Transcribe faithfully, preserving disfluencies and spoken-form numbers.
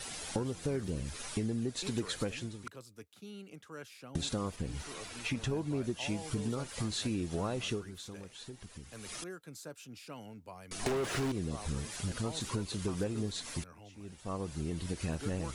On the third day, in the midst of expressions of because of the keen interest shown staffing, she told me that she could not conceive why I showed her so much sympathy, and the clear conception shown by or opinion of her in consequence of the readiness she had followed me into the cafe.